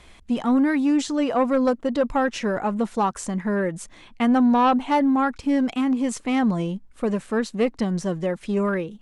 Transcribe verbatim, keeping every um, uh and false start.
The owner usually overlooked the departure of the flocks and herds, and the mob had marked him and his family for the first victims of their fury.